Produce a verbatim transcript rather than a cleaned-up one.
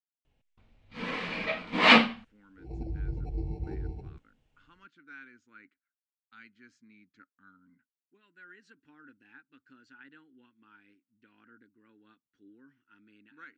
How much of that is like, I just need to earn? Well, there is a part of that because I don't want my daughter to grow up poor. I mean, right.